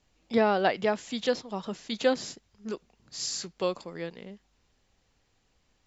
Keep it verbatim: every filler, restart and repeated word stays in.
Yeah, like their features !wah! her features look super Korean eh